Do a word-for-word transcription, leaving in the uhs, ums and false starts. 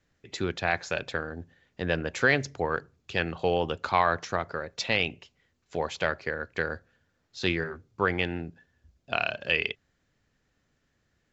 two attacks that turn, and then the transport can hold a car, truck, or a tank four-star character. So you're bringing uh, a